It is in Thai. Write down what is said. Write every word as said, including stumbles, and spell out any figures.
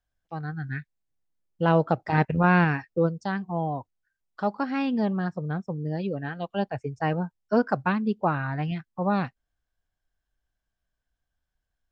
ตอนนั้นอ่ะนะเรากลับกลายเป็นว่าโดนจ้างออกเขาก็ให้เงินมาสมน้ำสมเนื้ออยู่นะเราก็เลยตัดสินใจว่าเออกลับบ้านดีกว่าอะไรเงี้ยเพราะว่า